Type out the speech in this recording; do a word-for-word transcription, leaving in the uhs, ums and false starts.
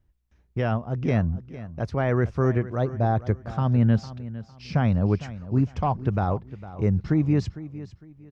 Yeah, again, that's why I referred it right back to communist China, which we've talked about in previous